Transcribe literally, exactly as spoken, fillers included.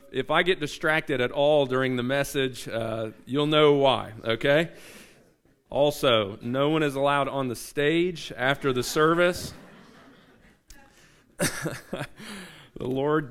If I get distracted at all during the message, uh, you'll know why, okay? Also, no one is allowed on the stage after the service. The Lord